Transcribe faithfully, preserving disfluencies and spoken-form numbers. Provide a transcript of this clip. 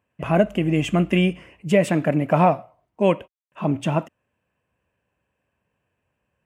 भारत के विदेश मंत्री जयशंकर ने कहा, कोट, हम चाहते